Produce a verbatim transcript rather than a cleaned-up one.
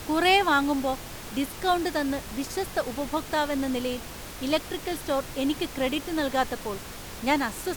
കുറേ വാങ്ങുമ്പോ ഡിസ്കൗണ്ട് തന്ന് വിശ്വസ്ത ഉപഭോക്താവെന്ന നിലയിൽ ഇലക്ട്രിക്കൽ സ്റ്റോർ എനിക്ക് ക്രെഡിറ്റ് നൽകാത്തപ്പോൾ ഞാൻ അസ്വസ്ഥനായി.